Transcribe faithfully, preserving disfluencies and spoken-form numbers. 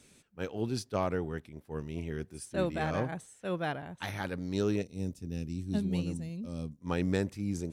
My oldest daughter working for me here at the studio. So badass. So badass. I had Amelia Antonetti, who's Amazing. one of uh, my mentees and